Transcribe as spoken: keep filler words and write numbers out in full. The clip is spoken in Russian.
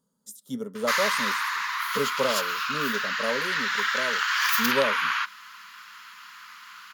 кибербезопасность, предправы, ну или там правление, предправы, неважно.